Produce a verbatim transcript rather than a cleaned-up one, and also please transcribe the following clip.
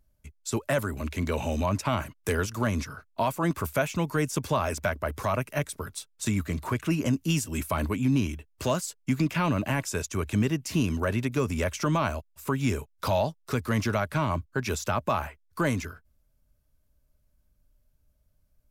so everyone can go home on time. There's Grainger, offering professional-grade supplies backed by product experts, so you can quickly and easily find what you need. Plus, you can count on access to a committed team ready to go the extra mile for you. Call, click Grainger dot com, or just stop by. Grainger,